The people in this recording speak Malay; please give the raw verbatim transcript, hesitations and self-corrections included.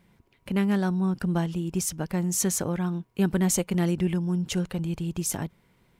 Kenangan lama kembali disebabkan seseorang yang pernah saya kenali dulu munculkan diri di saat